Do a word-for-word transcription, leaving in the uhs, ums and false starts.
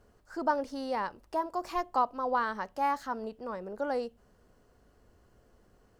คือบางทีอ่ะแก้มก็แค่ก๊อปมาวางค่ะแก้คำนิดหน่อยมันก็เลย